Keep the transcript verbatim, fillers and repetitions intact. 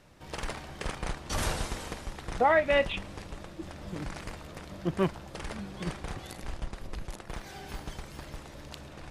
Sorry, bitch.